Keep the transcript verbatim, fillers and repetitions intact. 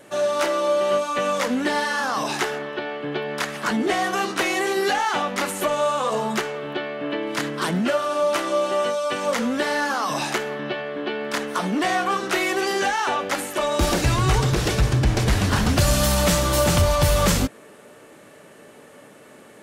Oh, now I've never been in love before. I know now I've never been in love before you. I know.